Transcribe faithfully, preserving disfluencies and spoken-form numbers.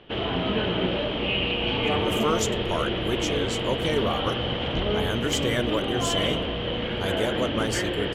From the first part, which is, okay, Robert, I understand what you're saying. I get what my secret